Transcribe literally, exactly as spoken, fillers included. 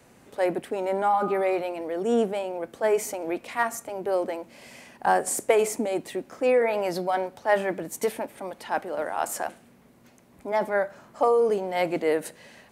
play between inaugurating and relieving, replacing, recasting, building. Uh, space made through clearing is one pleasure, but it's different from a tabula rasa. Never wholly negative